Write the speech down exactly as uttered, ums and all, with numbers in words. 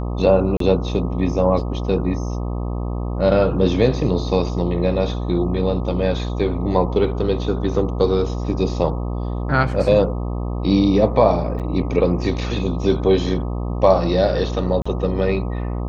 já, já desceu de divisão à custa disso. Ah, mas Juventus, e não só, se não me engano, acho que o Milan também acho que teve uma altura que também desceu de divisão por causa dessa situação. Acho que sim. Ah, e, opá, e pronto, e depois, depois pá, yeah, esta malta também.